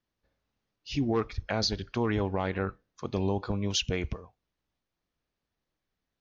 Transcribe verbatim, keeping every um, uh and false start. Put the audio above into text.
He worked as editorial writer for the local newspaper.